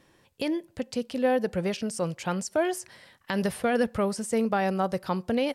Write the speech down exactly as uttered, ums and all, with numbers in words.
In particular, the provisions on transfers and the further processing by another company